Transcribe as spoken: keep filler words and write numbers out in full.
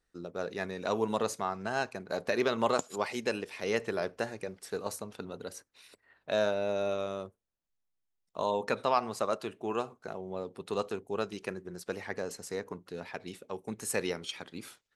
لا ب يعني لأول مرّة أسمع عنها كان تقريبًا المرّة الوحيدة اللي في حياتي لعبتها كانت في أصلًا في المدرسة. آآ آه، وكان طبعًا مسابقات الكورة ك أو بطولات الكورة دي كانت بالنسبة لي حاجة أساسية، كنت حرّيف أو كنت سريع مش حرّيف.